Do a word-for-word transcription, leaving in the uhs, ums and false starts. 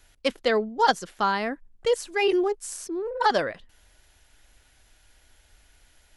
If there was a fire, this rain would smother it.